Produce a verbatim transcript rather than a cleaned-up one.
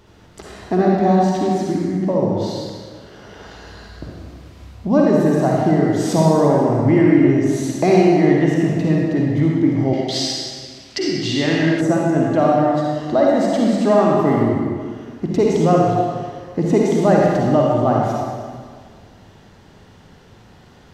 and I passed with sweet repose. What is this I hear of sorrow and weariness, anger, discontent, and drooping hopes? Degenerate sons and daughters, life is too strong for you. It takes love. It takes life to love life.